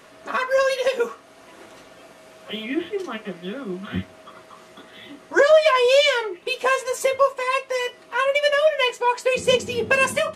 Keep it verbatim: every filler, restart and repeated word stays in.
I really do. You seem like a noob. Really, I am, because the simple fact that I don't even own an Xbox three sixty, but I still